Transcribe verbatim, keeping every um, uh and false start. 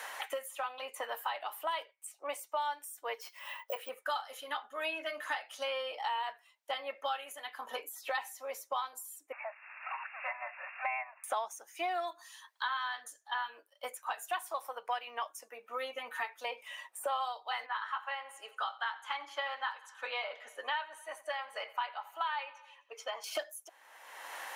acted strongly to the fight or flight response, which if you've got, if you're not breathing correctly, uh, then your body's in a complete stress response because oxygen is the main source of fuel, and um, it's quite stressful for the body not to be breathing correctly. So when that happens, you've got that tension that's created because the nervous system's in fight or flight, which then shuts down